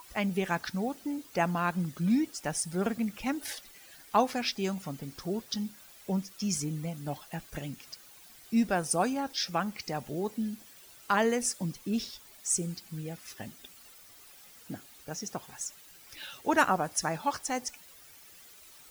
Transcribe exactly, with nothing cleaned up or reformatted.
ein wirrer Knoten, der Magen glüht, das Würgen kämpft, Auferstehung von den Toten und die Sinne noch ertränkt. Übersäuert schwankt der Boden, alles und ich sind mir fremd. Na, das ist doch was. Oder aber zwei Hochzeits